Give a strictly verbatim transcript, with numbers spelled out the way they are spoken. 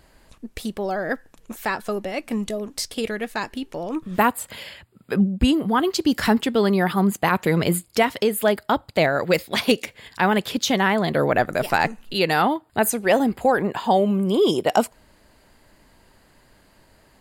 people are fat phobic and don't cater to fat people. That's being wanting to be comfortable in your home's bathroom is def is like up there with like, I want a kitchen island or whatever the yeah. fuck, you know? That's a real important home need. Of